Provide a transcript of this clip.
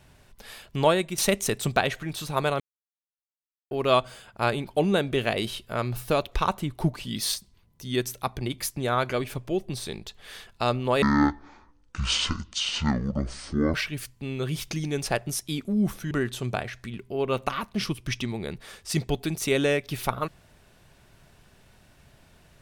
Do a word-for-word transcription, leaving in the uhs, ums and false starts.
Neue Gesetze, zum Beispiel im Zusammenhang oder äh, im Online-Bereich ähm, Third-Party-Cookies, die jetzt ab nächsten Jahr, glaube ich, verboten sind. Ähm, neue Gesetze oder Vorschriften, Richtlinien seitens E U für zum Beispiel oder Datenschutzbestimmungen sind potenzielle Gefahren.